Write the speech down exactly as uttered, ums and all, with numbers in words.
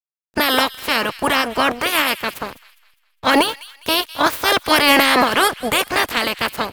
लक्ष्यहरू पूरा गर्दै आएका छौँ अनि केही असल परिणामहरू देख्न थालेका छौँ।